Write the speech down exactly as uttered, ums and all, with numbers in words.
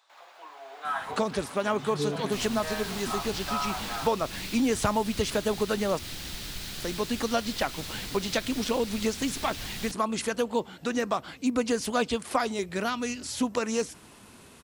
Koncert, wspaniały koncert od osiemnastej do dwudziestej pierwszej trzydzieści Bonar i niesamowite światełko do nieba. Bo tylko dla dzieciaków, bo dzieciaki muszą o dwudziestej spać, więc mamy światełko do nieba i będzie, słuchajcie, fajnie, gramy, super jest.